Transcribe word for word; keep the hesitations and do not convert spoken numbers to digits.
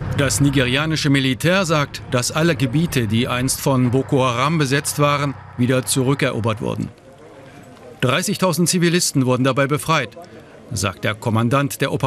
Das nigerianische Militär sagt, dass alle Gebiete, die einst von Boko Haram besetzt waren, wieder zurückerobert wurden. dreißigtausend Zivilisten wurden dabei befreit, sagt der Kommandant der Operation.